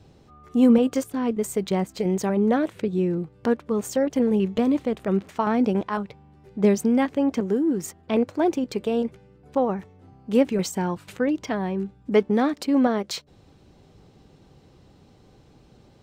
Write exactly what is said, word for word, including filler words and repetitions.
You may decide the suggestions are not for you, but will certainly benefit from finding out. There's nothing to lose and plenty to gain. four. Give yourself free time, but not too much.